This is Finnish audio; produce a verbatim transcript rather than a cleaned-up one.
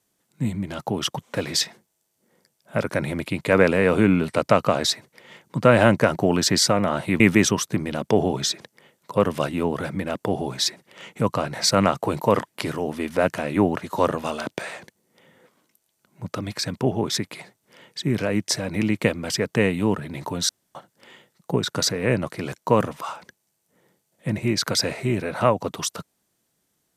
Niin minä kuiskuttelisin. Härkänhiemikin kävelee jo hyllyltä takaisin, mutta ei hänkään kuulisi sanaa, visusti minä puhuisin. Korvan juureen minä puhuisin, jokainen sana kuin korkkiruuvin väkä juuri korvaläpeen. Mutta miksen puhuisikin? Siirrä itseäni likemmäs ja tee juuri niin kuin sanon. Kuiskase Eenokille korvaan. En hiiskase hiiren haukotusta.